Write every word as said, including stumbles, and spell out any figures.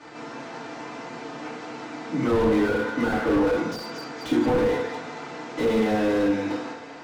millimeter macro lens, two point eight, and